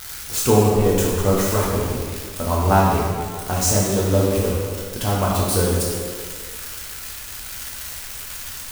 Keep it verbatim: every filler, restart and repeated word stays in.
The storm appeared to approach rapidly, and on landing, I ascended a low hill that I might observe it.